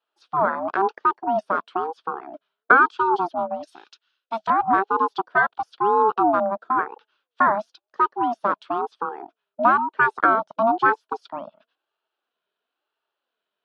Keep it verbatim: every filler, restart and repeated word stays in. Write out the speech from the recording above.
Transform and click Reset Transform. All changes will reset. The third method is to crop the screen and then record. First, click Reset Transform. Then press Alt and adjust the screen.